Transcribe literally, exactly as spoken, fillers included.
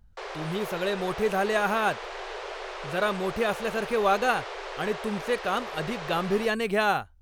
तुम्ही सगळे मोठे झाले आहात! जरा मोठे असल्यासारखे वागा आणि तुमचे काम अधिक गांभीर्याने घ्या.